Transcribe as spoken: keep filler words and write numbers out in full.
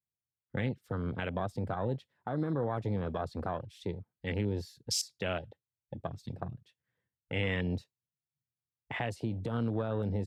right? From out of Boston College. I remember watching him at Boston College too. And he was a stud at Boston College. And has he done well in his